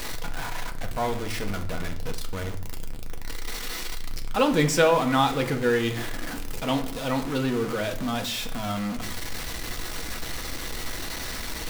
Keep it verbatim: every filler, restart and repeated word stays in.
I probably shouldn't have done it this way. I don't think so. I'm not like a very, I don't, I don't really regret much. Um,